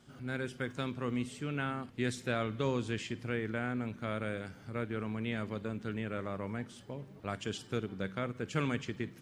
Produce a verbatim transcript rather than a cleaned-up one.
Ne respectăm promisiunea. Este al douăzeci și treilea an în care Radio România vă dă întâlnire la Romexpo, la acest târg de carte, cel mai citit